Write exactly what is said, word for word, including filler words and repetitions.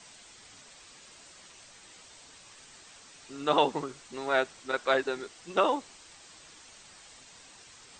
Não, não é, não é parte da minha. Não!